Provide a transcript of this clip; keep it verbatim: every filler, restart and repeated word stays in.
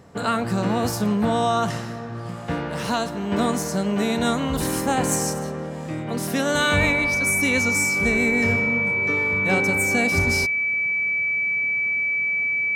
Anker oss som må halten uns an ihnen fest. Und vielleicht ist dieses Leben ja tatsächlich